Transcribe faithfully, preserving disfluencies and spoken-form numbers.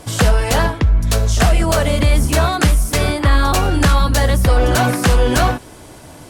Show ya, show you what it is you're missing out. Now I'm better solo, solo.